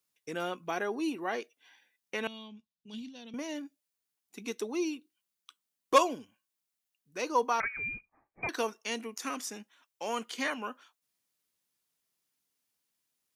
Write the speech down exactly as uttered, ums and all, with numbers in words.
and uh, buy their weed, right? And um, when he let them in to get the weed, boom, they go by. Here comes Andrew Thompson on camera.